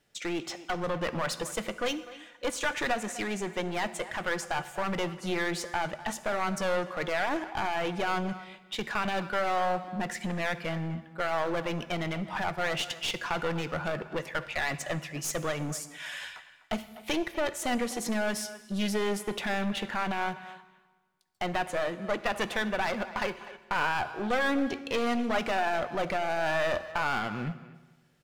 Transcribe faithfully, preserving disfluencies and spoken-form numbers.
Street a little bit more specifically. It's structured as a series of vignettes. It covers the formative years of Esperanza Cordera, a young Chicana girl, Mexican-American girl living in an impoverished Chicago neighborhood with her parents and three siblings. I think that Sandra Cisneros uses the term Chicana, and that's a like that's a term that I, I uh, learned in like a like a um,